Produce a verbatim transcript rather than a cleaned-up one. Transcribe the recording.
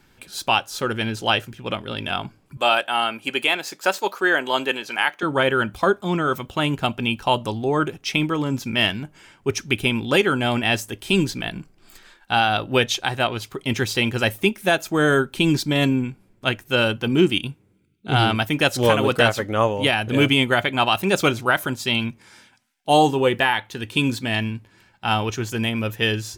spots sort of in his life and people don't really know. But um, he began a successful career in London as an actor, writer, and part owner of a playing company called the Lord Chamberlain's Men, which became later known as the King's Men, uh, which I thought was interesting because I think that's where King's Men, like the, the movie, um, mm-hmm. I think that's well, kind of what that's... graphic novel. Yeah, the yeah. movie and graphic novel. I think that's what it's referencing all the way back to the King's Men, uh, which was the name of his